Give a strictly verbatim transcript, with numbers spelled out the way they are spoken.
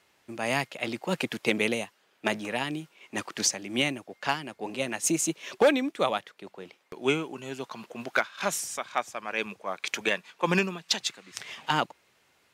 nyumba yake alikuwa akitutembelea majirani na kutusalimia na kukaa na kuongea na sisi. Kwa hiyo ni mtu wa watu kiukweli. Wewe unaweza kumkumbuka hasa hasa marehemu kwa kitu gani? Kwa maneno machache kabisa. Ah,